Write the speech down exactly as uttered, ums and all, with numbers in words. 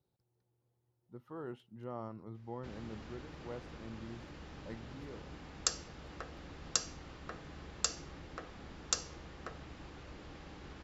The first, John, was born in the British West Indies, Aguilar.